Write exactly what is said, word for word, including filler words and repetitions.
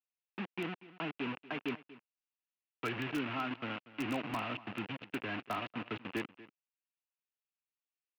For i virkeligheden har han så enormt meget som bevis, da han starter som præsident.